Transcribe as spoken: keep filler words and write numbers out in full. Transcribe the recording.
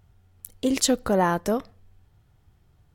Il cioccolato